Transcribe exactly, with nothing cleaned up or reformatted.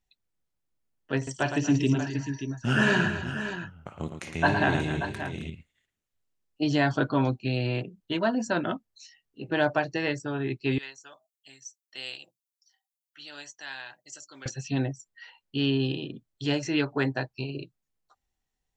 Pues partes íntimas. Partes íntimas. Okey. Ajá, ajá. Y ya fue como que igual eso, ¿no? Y pero aparte de eso, de que vio eso, este, vio esta estas conversaciones, y y ahí se dio cuenta que